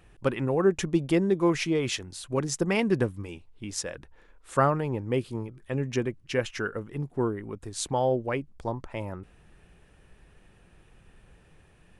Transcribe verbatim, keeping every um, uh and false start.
But in order to begin negotiations, what is demanded of me? He said, frowning and making an energetic gesture of inquiry with his small, white, plump hand.